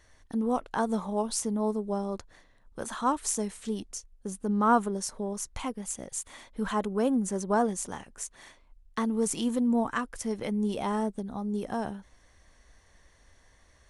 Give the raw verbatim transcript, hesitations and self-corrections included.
And what other horse in all the world was half so fleet as the marvellous horse Pegasus, who had wings as well as legs, and was even more active in the air than on the earth?